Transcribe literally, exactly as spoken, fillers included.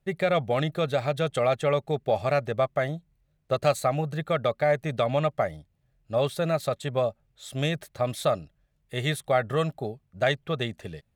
ଆମେରିକାର ବଣିକ ଜାହାଜ ଚଳାଚଳକୁ ପହରା ଦେବାପାଇଁ ତଥା ସାମୁଦ୍ରିକ ଡକାୟତି ଦମନ ପାଇଁ ନୌସେନା ସଚିବ ସ୍ମିଥ୍ ଥମ୍ପସନ୍ ଏହି ସ୍କ୍ୱାଡ୍ରୋନ୍‌କୁ ଦାୟିତ୍ୱ ଦେଇଥିଲେ ।